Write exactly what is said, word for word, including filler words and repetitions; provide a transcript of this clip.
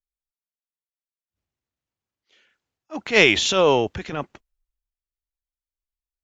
Okay, so picking up